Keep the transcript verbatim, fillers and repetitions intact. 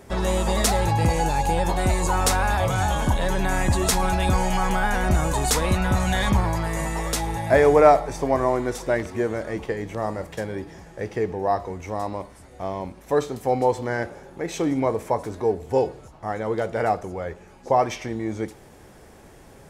Living day to day like every day's alright. Every night just one thing on my mind. I'm just waiting on that moment. Hey, what up? It's the one and only Mister Thanksgiving, aka Drama F. Kennedy, aka Baracko Drama. Um, first and foremost, man, make sure you motherfuckers go vote. All right, now we got that out the way. Quality Street Music.